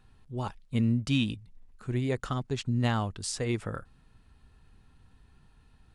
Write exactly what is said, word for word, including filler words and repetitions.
What, indeed, could he accomplish now to save her?